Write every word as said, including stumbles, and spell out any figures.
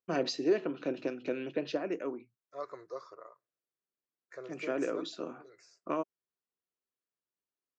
ما بس ده كان كان كان كان ما كانش عالي قوي. اه كان متاخر اه كان كانش عالي قوي الصراحه. اه